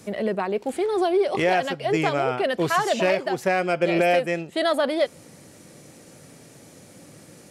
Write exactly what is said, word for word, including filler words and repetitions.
ينقلب عليك. وفي نظريه اخرى انك انت ممكن تحارب الشيخ اسامه بن لادن. في نظريه